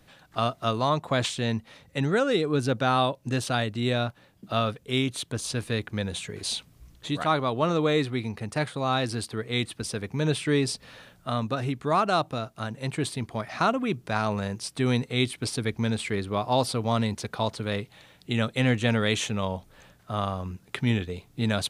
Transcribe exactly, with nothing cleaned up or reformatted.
a, a long question. And really, it was about this idea of age-specific ministries. She right. talked about one of the ways we can contextualize is through age-specific ministries. Um, but he brought up a, an interesting point. How do we balance doing age-specific ministries while also wanting to cultivate, you know, intergenerational um, community, you know,